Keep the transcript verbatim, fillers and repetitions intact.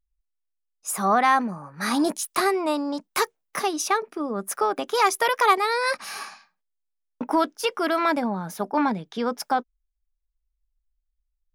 そらもう毎日丹念に高いシャンプーを使うてケアしとるからな。こっち来るまではそこまで気を使っ